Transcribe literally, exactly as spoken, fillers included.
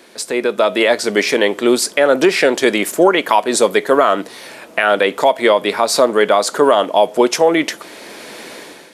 stated that the exhibition includes, in addition to the forty copies of the Quran and a copy of the Hassan Rida's Quran, of which only two